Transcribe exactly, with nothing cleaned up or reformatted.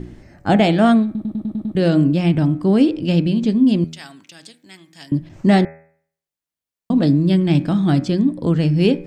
Ở Đài Loan, đường giai đoạn cuối gây biến chứng nghiêm trọng cho chức năng thận nên số bệnh nhân này có hội chứng ure huyết.